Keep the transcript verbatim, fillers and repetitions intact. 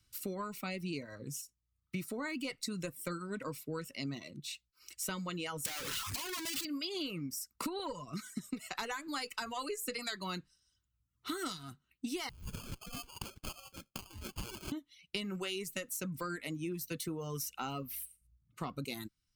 four or five years, before I get to the third or fourth image, someone yells out, "Oh, we're making memes. Cool." And I'm like, I'm always sitting there going, huh, yeah. In ways that subvert and use the tools of propaganda.